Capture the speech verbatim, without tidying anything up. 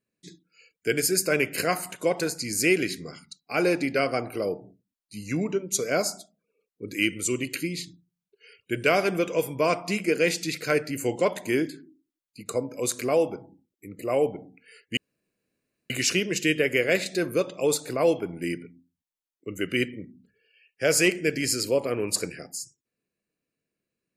Denn es ist eine Kraft Gottes, die selig macht, alle, die daran glauben, die Juden zuerst und ebenso die Griechen. Denn darin wird offenbart die Gerechtigkeit, die vor Gott gilt, die kommt aus Glauben, in Glauben. Wie geschrieben steht, der Gerechte wird aus Glauben leben. Und wir beten, Herr, segne dieses Wort an unseren Herzen.